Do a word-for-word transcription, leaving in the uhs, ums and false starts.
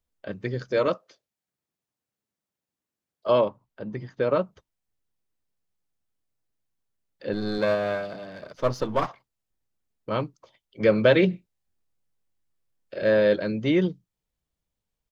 اديك اختيارات. اه اديك اختيارات. ال- فرس البحر. تمام. جمبري. آه، القنديل.